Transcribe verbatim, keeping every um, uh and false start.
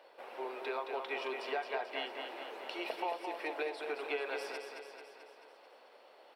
pour nous te rencontrer aujourd'hui à garder qui force et faiblesse que nous gagnons.